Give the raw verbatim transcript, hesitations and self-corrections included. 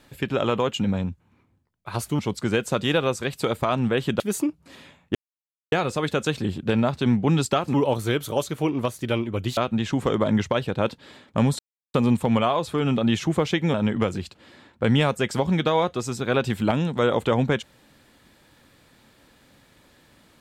Viertel aller Deutschen immerhin. Hast du ein Schutzgesetz? Hat jeder das Recht zu erfahren, welche Daten wissen? Ja, das habe ich tatsächlich, denn nach dem Bundesdaten... Du auch selbst rausgefunden, was die dann über dich... Daten die Schufa über einen gespeichert hat. Man muss dann so ein Formular ausfüllen und an die Schufa schicken und eine Übersicht. Bei mir hat sechs Wochen gedauert, das ist relativ lang, weil auf der Homepage...